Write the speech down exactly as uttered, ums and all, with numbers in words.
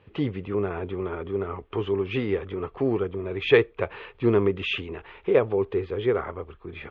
di una, di, una, di una posologia, di una cura, di una ricetta, di una medicina, e a volte esagerava, per cui diciamo